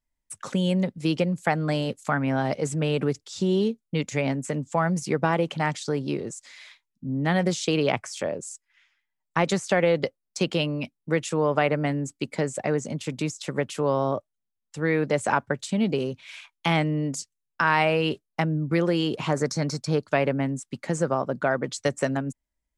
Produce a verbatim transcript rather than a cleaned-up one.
clean, vegan-friendly formula is made with key nutrients and forms your body can actually use. None of the shady extras. I just started taking Ritual vitamins because I was introduced to Ritual through this opportunity. And I am really hesitant to take vitamins because of all the garbage that's in them.